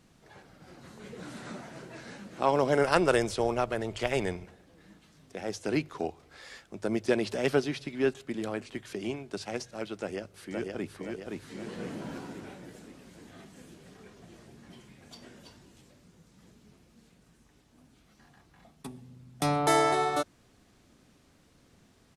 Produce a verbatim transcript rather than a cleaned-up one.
Auch noch einen anderen Sohn habe, einen kleinen, der heißt Rico. Und damit er nicht eifersüchtig wird, spiele ich heute ein Stück für ihn. Das heißt also daher für Rico.